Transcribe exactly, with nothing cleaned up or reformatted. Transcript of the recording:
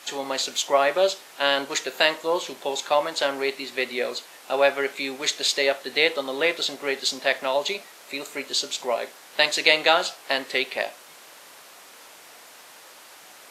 to all my subscribers and wish to thank those who post comments and rate these videos. However, if you wish to stay up to date on the latest and greatest in technology, feel free to subscribe. Thanks again, guys, and take care.